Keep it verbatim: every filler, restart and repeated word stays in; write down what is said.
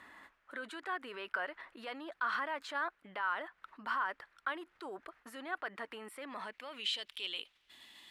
रुजुता दिवेकर यांनी आहाराच्या डाळ, भात आणि तूप जुन्या पद्धतींचे महत्त्व विशद केले.